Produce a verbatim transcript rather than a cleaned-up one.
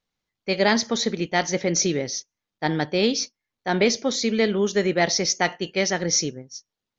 Té grans possibilitats defensives; tanmateix, també és possible l'ús de diverses tàctiques agressives.